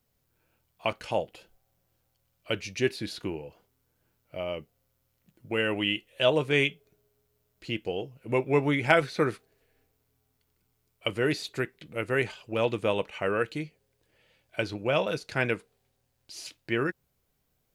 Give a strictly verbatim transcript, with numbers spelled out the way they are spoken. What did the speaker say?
a cult, a jiu-jitsu school, uh, where we elevate people, where we have sort of a very strict, a very well-developed hierarchy, as well as kind of spirit.